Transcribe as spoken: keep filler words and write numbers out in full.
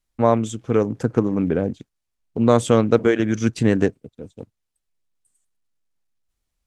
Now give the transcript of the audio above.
Tamamımızı kuralım, takılalım birazcık. Bundan sonra da böyle bir rutin elde etmeye çalışalım.